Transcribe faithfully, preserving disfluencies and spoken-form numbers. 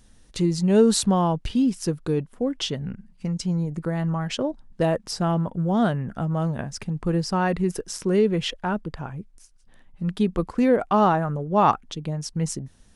"'Tis no small piece of good fortune," continued the Grand Marshal, "that some one among us can put aside his slavish appetites and keep a clear eye on the watch against misadventure.